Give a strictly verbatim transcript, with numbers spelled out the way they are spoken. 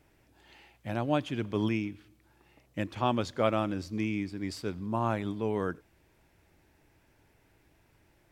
And I want you to believe. And Thomas got on his knees and he said, my Lord